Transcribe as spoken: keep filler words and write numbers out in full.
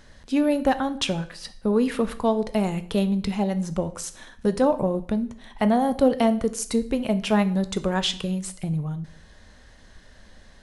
During the entr'acte, a whiff of cold air came into Helen's box, the door opened, and Anatole entered stooping and trying not to brush against anyone.